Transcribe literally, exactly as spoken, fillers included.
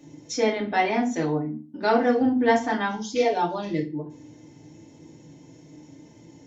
etxearen parean zegoen, gaur egun plaza nagusia dagoen lekua.